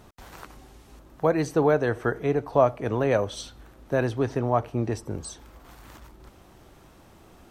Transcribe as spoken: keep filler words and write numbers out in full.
What is the weather for eight o'clock in Laos that is within walking distance?